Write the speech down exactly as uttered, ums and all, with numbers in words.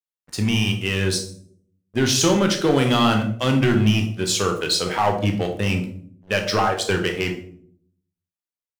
to me is there's so much going on underneath the surface of how people think that drives their behavior.